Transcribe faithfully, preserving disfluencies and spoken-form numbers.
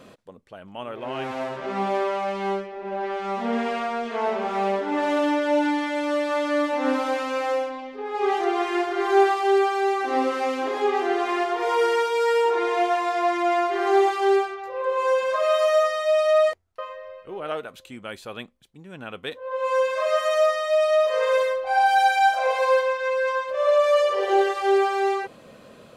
want to play a mono line. Oh, hello, that was Cubase, I think. It's been doing that a bit.